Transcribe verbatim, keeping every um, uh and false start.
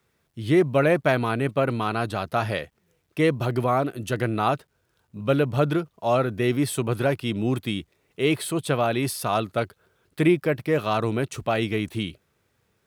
یہ بڑے پیمانے پر مانا جاتا ہے کہ بھگوان جگن ناتھ، بلبھدر اور دیوی سبھدرا کی مورتی ایک سو چوالیس سال تک تریکٹ کے غاروں میں چھپائی گئی تھی۔